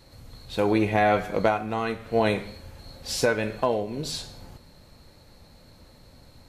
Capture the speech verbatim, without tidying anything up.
So we have about nine point seven ohms.